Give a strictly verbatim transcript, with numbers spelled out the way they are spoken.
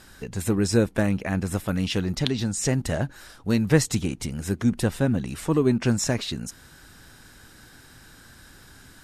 As the Reserve Bank and as the Financial Intelligence Center were investigating the Gupta family following transactions